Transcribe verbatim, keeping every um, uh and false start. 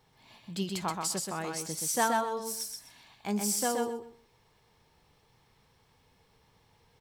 detoxifies the cells, and so